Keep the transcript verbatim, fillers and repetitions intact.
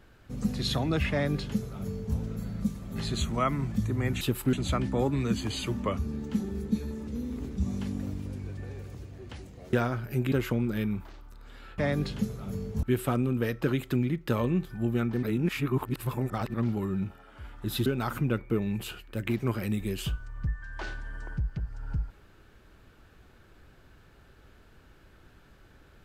Die Sonne scheint, es ist warm, die Menschen hier früh sind baden, es ist super. Ja, eigentlich schon ein. Wir fahren nun weiter Richtung Litauen, wo wir an dem Rennschirruchmitfahren radfahren wollen. Es ist Nachmittag bei uns, da geht noch einiges.